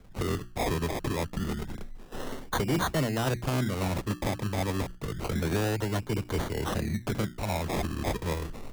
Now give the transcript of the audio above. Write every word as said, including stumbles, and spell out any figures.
first part of the black community. So we spent a lot of time the last week talking about electeds and the role of elected officials and different policies of